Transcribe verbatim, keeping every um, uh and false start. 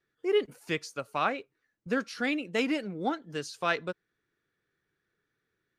They didn't fix the fight. They're training. They didn't want this fight, but